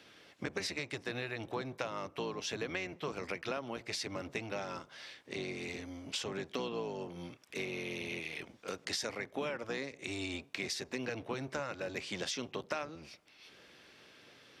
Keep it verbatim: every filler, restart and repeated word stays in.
Me parece que hay que tener en cuenta todos los elementos. El reclamo es que se mantenga, eh, sobre todo, eh, que se recuerde y que se tenga en cuenta la legislación total